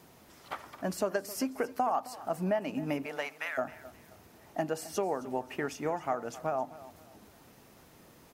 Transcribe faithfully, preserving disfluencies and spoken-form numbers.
and so that secret thoughts of many may be laid bare, and a sword will pierce your heart as well.